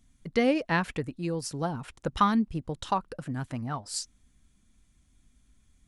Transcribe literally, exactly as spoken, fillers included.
The day after the eels left, the pond people talked of nothing else.